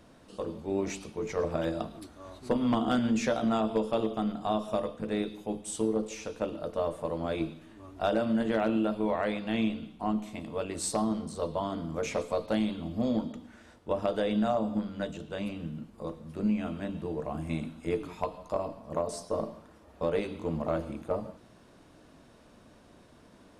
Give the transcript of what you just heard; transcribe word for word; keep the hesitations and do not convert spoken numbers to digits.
और गोश्त को चढ़ाया। सुम्मा अंशअनाहु खल्क़न आखर, फिर एक खूबसूरत शक्ल अता फरमाई। अलम नजअल लहु ऐनैन, आँखें, व लिसान, ज़बान, व शफ़तैन, होंठ, व हदैनाहु नजदैन, और दुनिया में दो राहें, एक हक का रास्ता और एक गुमराही का।